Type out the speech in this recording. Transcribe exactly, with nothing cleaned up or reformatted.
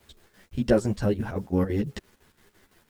He doesn't tell you how Gloria